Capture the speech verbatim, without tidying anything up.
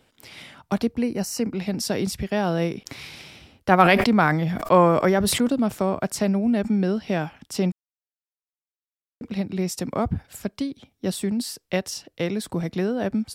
Og det blev jeg simpelthen så inspireret af. Der var rigtig mange, og, og jeg besluttede mig for at tage nogle af dem med her til en simpelthen læse dem op, fordi jeg synes, at alle skulle have glæde af dem.